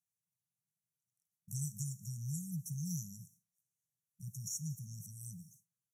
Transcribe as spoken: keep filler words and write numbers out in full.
They, they, they learn to me that they're sleeping with an idol.